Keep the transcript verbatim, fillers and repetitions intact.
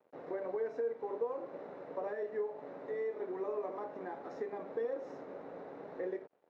Bueno, voy a hacer el cordón. Para ello he regulado la máquina a cien amperes. El